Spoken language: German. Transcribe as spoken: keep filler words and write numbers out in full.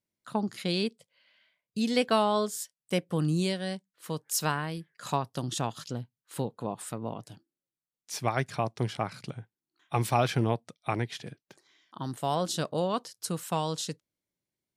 konkret illegales Deponieren von zwei Kartonschachteln vorgeworfen worden. Zwei Kartonschachteln? Am falschen Ort angestellt? Am falschen Ort, zur falschen